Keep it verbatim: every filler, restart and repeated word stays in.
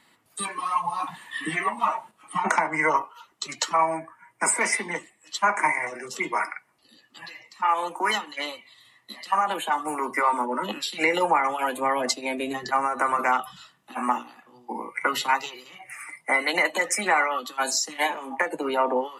ကျွန်တော်ကဒီလိုမှဖန်ခံပြီးတော့ဒီထောင်နှစ်နှစ်ချခံရလို့သိပါတယ်ထောင်ကိုရောက်နေကျောင်းသားလှုပ်ရှားမှုလို့ပြောရမှာပေါ့နော်ရှင်းလင်းလုံးမှာတော့ကျွန်တော်တို့အခြေခံပညာကျောင်းသားသမဂ္ဂအမှဟိုလှုပ်ရှားခဲ့တယ်အဲနည်းနည်းအသက်ကြီးလာတော့ကျွန်တော်ဆယ်တန်းတက္ကသိုလ်ရောက်တော့